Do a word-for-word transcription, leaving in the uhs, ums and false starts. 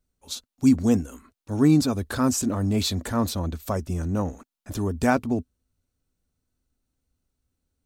we win them. Marines are the constant our nation counts on to fight the unknown. And through adaptable